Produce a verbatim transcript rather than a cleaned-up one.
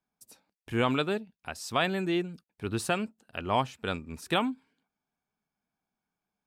Programleder er Svein Lindin, produsent er Lars Brenden Skram.